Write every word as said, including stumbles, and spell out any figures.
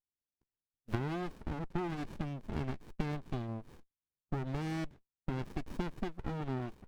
Various alterations and expansions were made to the successive owners